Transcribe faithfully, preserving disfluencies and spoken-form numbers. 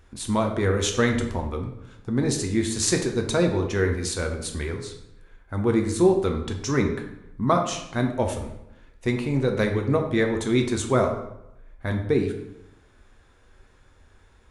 This might be a restraint upon them. The minister used to sit at the table during his servants' meals, and would exhort them to drink much and often, thinking that they would not be able to eat as well, and beef